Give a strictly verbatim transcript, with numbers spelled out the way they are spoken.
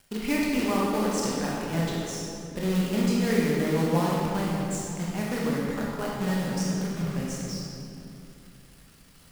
They appeared to be well forested around the edges, but in the interior they were wide plains, and everywhere park-like meadows and living places.